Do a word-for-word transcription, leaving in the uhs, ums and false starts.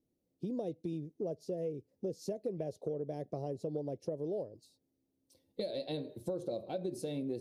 he might be, let's say, the second best quarterback behind someone like Trevor Lawrence. Yeah, and first off, I've been saying this